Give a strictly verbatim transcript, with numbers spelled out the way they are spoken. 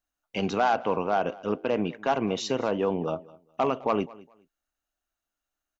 ens va atorgar el Premi Carme Serrallonga a la qualitat